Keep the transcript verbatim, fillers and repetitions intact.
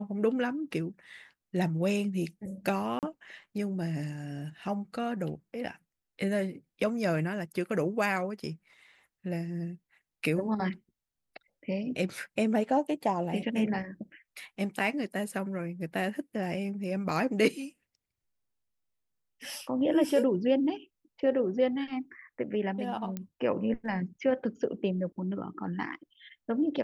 hông đúng lắm, kiểu, làm quen thì Ừm. có, nhưng mà hông có đủ ý là ý là giống như nó là chưa có đủ wow á chị, là, Đúng kiểu rồi. Thế em em hay có cái trò là thế cho nên em là em tán người ta xong rồi người ta thích là em thì em bỏ em đi. Có nghĩa là chưa đủ duyên đấy, chưa đủ duyên á em. Tại vì là mình, Dạ. kiểu như là, chưa thực sự tìm được một nửa còn lại. Giống như kiểu